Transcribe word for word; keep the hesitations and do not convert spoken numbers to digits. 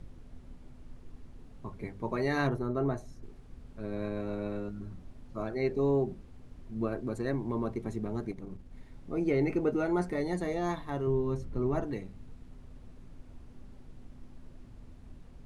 Oke, pokoknya harus nonton Mas. Eh, soalnya itu buat buat saya memotivasi banget gitu. Oh iya, ini kebetulan Mas kayaknya saya harus keluar deh.